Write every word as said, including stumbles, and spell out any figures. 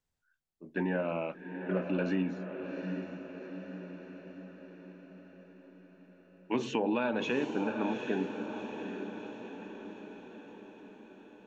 والدنيا تبقى في اللذيذ. بص والله انا شايف ان احنا ممكن